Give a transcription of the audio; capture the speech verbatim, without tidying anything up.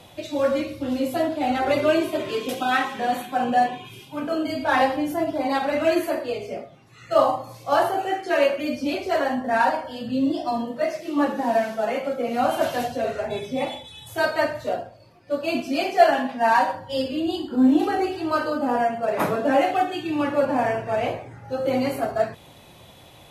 છોડ દીઠ ફૂલની સંખ્યા આપણે ગણી શકીએ છીએ પાંચ દસ પંદર કુટુંબ દીઠ બાળકની સંખ્યા આપણે ગણી શકીએ છીએ તો અસતત ચલ એટલે જે ચલ અંતરાલ a b ની અમુક જ કિંમત ધારણ કરે તો તેને અસતત ચલ કહે છે સતત ચલ તો કે જે ચલ અંતરાલ a b ની ઘણી બધી કિંમતો ધારણ કરે વધારે પડતી કિંમતો ધારણ કરે તો તેને સતત